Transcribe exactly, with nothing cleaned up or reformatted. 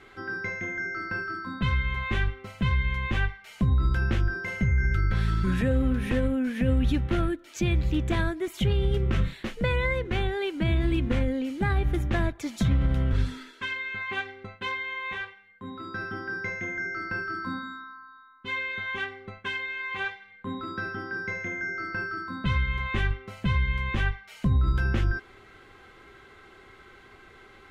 Row, row, row your boat gently down the stream. Merrily, merrily, merrily, merrily, life is but a dream.